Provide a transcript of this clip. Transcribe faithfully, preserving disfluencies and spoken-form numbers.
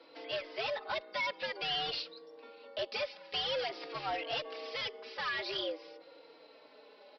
is in Uttar Pradesh. It is famous for its silk sarees.